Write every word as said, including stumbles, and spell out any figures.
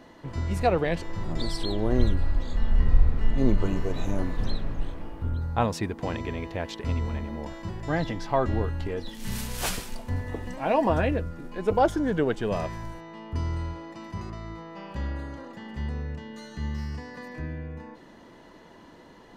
He's got a ranch. Oh, Mister Wayne. Anybody but him. I don't see the point in getting attached to anyone anymore. Ranching's hard work, kid. I don't mind. It's a blessing to do what you love.